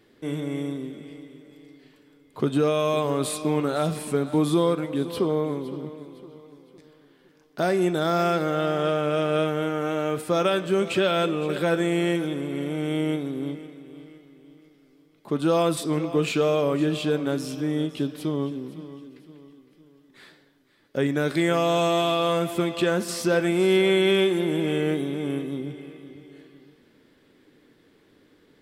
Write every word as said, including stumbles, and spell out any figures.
کجاست اون عفو بزرگ تو؟ این فرجک القریب، کجاست اون گشایش نزدیک تو؟ این غیاثک السریع،